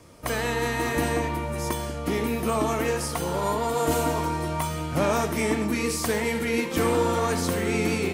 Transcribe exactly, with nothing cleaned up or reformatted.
In glorious war, again we say rejoice.